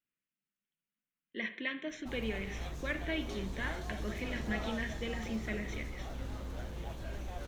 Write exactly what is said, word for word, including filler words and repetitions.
Las plantas superiores, cuarta y quinta, acogen las máquinas de las instalaciones.